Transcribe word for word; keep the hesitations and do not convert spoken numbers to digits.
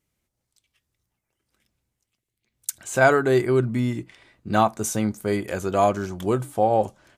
Saturday, it would be not the same fate, as the Dodgers would fall